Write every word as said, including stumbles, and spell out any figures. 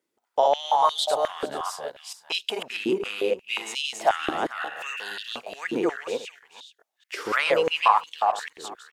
almost upon us. It can be a busy time for leading coordinators, training officers,